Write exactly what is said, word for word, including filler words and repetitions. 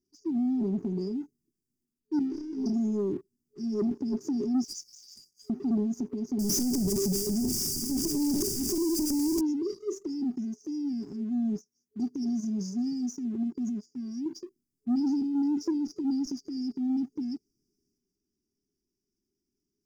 segura, entendeu? E ele pode ser entendeu? Essa peça de presidente dele. Então, bem históricas, assim, alguns detalhezinhos, alguma coisa diferente, mas geralmente os comércios colocam no pé.